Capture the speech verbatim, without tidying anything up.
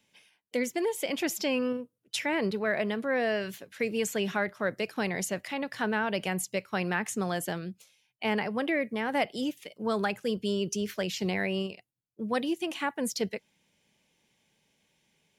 There's been this interesting trend where a number of previously hardcore Bitcoiners have kind of come out against Bitcoin maximalism. And I wondered, now that E T H will likely be deflationary, what do you think happens to Bitcoin?